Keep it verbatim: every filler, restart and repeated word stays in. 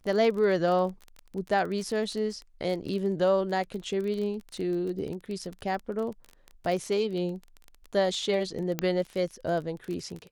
The laborer, though, without resources, and even though not contributing to the increase of capital by saving the shares in the benefits of increasing